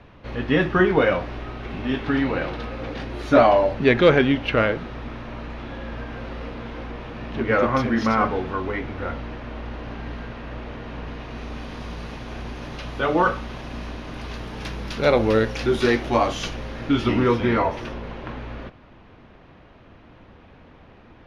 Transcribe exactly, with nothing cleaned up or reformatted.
It did pretty well. It did pretty well. So yeah, go ahead. You try it. We got a hungry mob over waiting. Does that work? That'll work. This is A plus. This is the real deal.